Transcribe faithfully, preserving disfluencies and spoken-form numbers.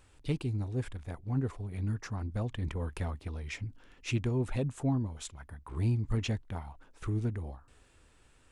Taking the lift of that wonderful inertron belt into her calculation, she dove head foremost like a green projectile through the door.